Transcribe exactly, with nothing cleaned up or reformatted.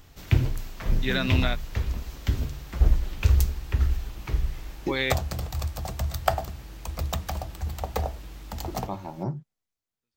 Y eran una... Pues... Ajá.